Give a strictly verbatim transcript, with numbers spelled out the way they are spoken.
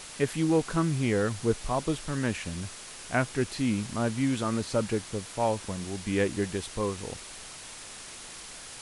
If you will come here, with Papa's permission, after tea, my views on the subject of Falkland will be at your disposal.